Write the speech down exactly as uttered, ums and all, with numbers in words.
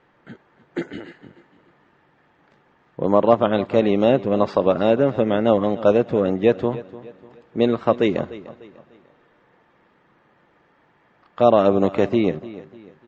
ومن رفع الكلمات ونصب آدم فمعناه أنقذته وأنجته من الخطيئة. قرأ ابن كثير